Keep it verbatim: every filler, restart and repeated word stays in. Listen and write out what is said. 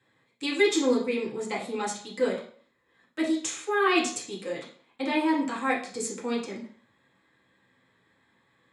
The original agreement was that he must be good, but he tried to be good, and I hadn't the heart to disappoint him.